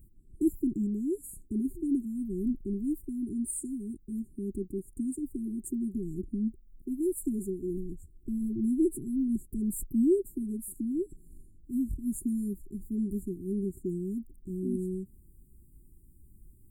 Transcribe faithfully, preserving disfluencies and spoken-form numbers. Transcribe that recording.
Ich bin Ines und ich bin Robin und wir freuen uns sehr, euch heute durch diese Folge zu begleiten. Wie geht's dir so, Ines? Äh, mir geht's eigentlich ganz gut. Wie geht's dir? Ach, ich nicht. Ich bin ein bisschen eingeschlafen. Äh,